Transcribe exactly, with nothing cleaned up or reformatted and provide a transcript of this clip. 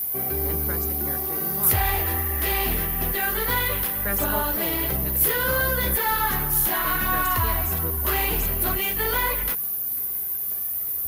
and press the character you want. Take me through the night, press OK to the dark side. And press yes to apply the setting.